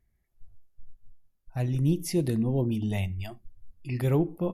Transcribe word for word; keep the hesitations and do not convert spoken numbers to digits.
All'inizio del nuovo millennio, il gruppo